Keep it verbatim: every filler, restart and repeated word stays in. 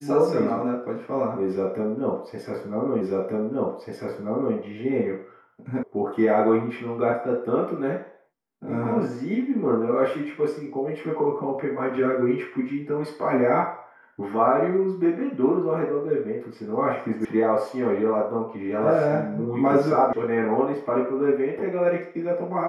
Boa Sensacional, mesmo. né? Pode falar. Exatamente, não, sensacional não, exatamente não, sensacional não, de gênio. Porque água a gente não gasta tanto, né? Aham. Inclusive, mano, eu achei, tipo assim, como a gente vai colocar um open de água, a gente podia então espalhar vários bebedouros ao redor do evento. Você não acha que esfriar assim, ó, geladão, que gela assim É, muito, mas sabe? Torneirona, espalha pelo evento e a galera que quiser tomar